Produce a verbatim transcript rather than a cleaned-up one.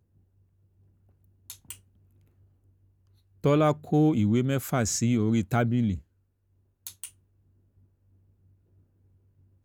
Tọ́lá kó ìwé mẹ́fà sí orí tábìlì.